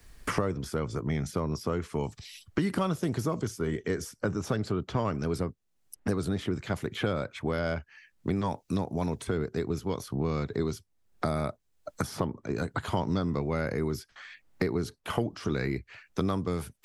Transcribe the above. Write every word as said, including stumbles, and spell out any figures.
throw themselves at me and so on and so forth. But you kind of think, because obviously it's at the same sort of time, there was a there was an issue with the Catholic Church where, I mean, not not one or two, it, it was, what's the word? It was uh, some, I, I can't remember, where it was, it was culturally, the number of